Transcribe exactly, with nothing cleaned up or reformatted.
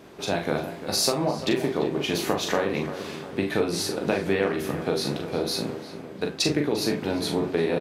Attacker are somewhat difficult, which is frustrating because they vary from person to person. The typical symptoms would be a